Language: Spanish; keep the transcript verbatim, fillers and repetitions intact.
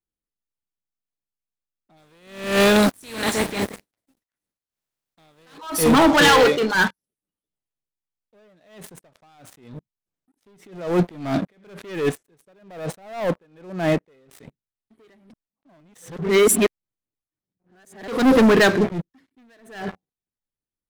A ver. Sí, una serpiente. A ver. Vamos, este... vamos por la última. Bueno, esta está fácil. Sí, sí, es la última. ¿Qué prefieres? ¿Estar embarazada o tener una E T S? No, ni sé. Yo conozco muy rápido. Embarazada.